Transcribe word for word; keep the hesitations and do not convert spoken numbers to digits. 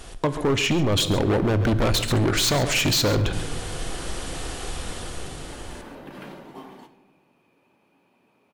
"Of course you must know what will be best for yourself," she said.